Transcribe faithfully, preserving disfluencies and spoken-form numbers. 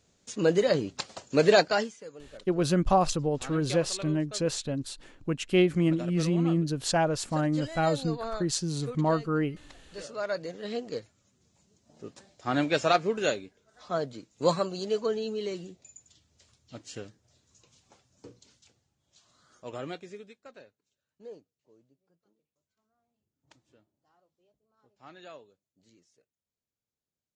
It was impossible to resist an existence which gave me an easy means of satisfying the thousand caprices of Marguerite. थाने जाओगे? जी sir.